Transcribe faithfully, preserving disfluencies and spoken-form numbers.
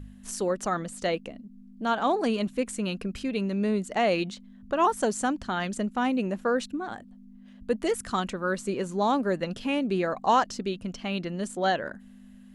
Sorts are mistaken, not only in fixing and computing the moon's age, but also sometimes in finding the first month. But this controversy is longer than can be or ought to be contained in this letter.